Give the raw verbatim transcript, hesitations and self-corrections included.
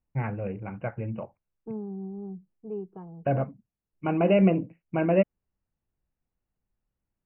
งานเลยหลังจากเรียนจบอืมดีจังแต่แบบมันไม่ได้เป็นมันไม่ได้